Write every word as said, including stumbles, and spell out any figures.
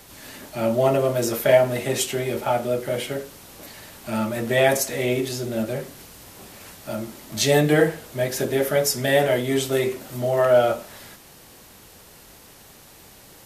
Uh, one of them is a family history of high blood pressure. Um, advanced age is another. Um, gender makes a difference. Men are usually more uh,